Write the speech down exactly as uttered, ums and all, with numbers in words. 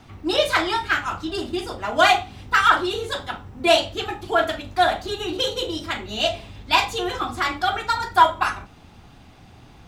นี่ฉันเลือกทางออกที่ดีที่สุดแล้วเว้ยทางออกที่ดีที่สุดกับเด็กที่มันควรจะไปเกิดที่ดีที่ที่ดีขนาดนี้และชีวิตของฉันก็ไม่ต้องมาจมปัก